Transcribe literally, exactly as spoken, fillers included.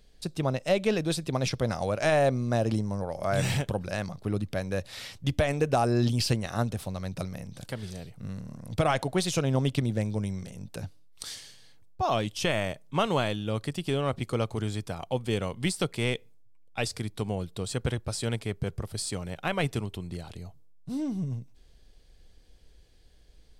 settimane Hegel e due settimane Schopenhauer. È Marilyn Monroe, è un problema. Quello dipende, dipende dall'insegnante fondamentalmente. Che miseria. Mm, però ecco, questi sono i nomi che mi vengono in mente. Poi c'è Manuello che ti chiede una piccola curiosità, ovvero, visto che hai scritto molto, sia per passione che per professione, hai mai tenuto un diario? Mm.